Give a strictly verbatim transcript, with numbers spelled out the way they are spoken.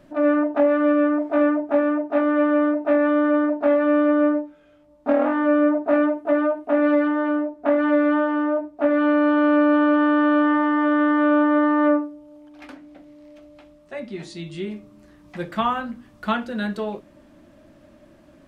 Thank you, C G. The Conn Continental